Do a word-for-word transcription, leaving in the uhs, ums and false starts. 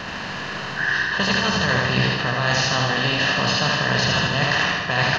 Physical therapy provides some relief for sufferers of neck, back,